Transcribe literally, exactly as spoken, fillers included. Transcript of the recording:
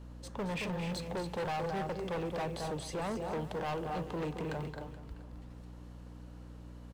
Els coneixements culturals i d'actualitat social, cultural i política.